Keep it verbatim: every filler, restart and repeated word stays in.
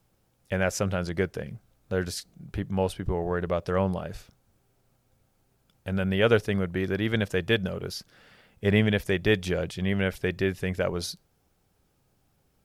And that's sometimes a good thing. They're just people, most people are worried about their own life. And then the other thing would be that even if they did notice, and even if they did judge, and even if they did think that was